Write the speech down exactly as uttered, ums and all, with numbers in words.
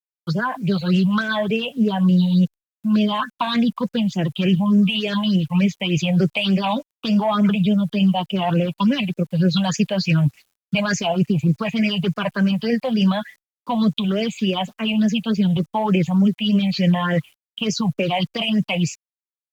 O sea, yo soy madre y a mí me da pánico pensar que algún día mi hijo me esté diciendo tenga, tengo hambre y yo no tenga que darle de comer. Yo creo que eso es una situación demasiado difícil. Pues en el departamento del Tolima, como tú lo decías, hay una situación de pobreza multidimensional que supera el treinta y